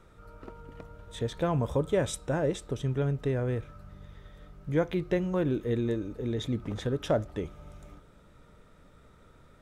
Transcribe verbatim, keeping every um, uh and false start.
Si es que a lo mejor ya está esto, simplemente a ver. Yo aquí tengo el, el, el, el sleeping, se lo he hecho al té.